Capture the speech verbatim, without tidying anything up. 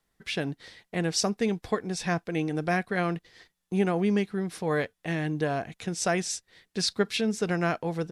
And if something important is happening in the background, you know, we make room for it, and uh, concise descriptions that are not over the